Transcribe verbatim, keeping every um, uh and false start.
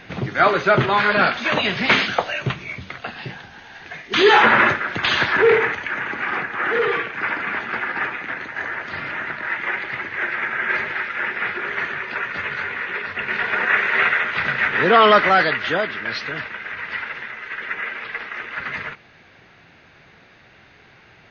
You've held us up long enough. Give me a hand. You don't look like a judge, mister.